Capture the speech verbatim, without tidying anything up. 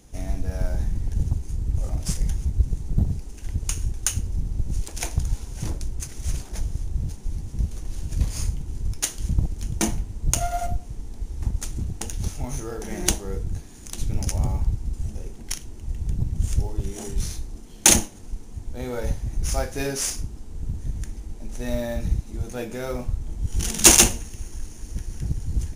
And uh, hold on a second. Once the rubber band's broke. It's been a while, like four years. Anyway, it's like this, and then you would let go.